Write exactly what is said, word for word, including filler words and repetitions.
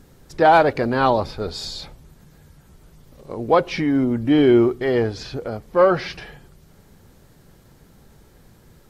Static analysis. What you do is uh, first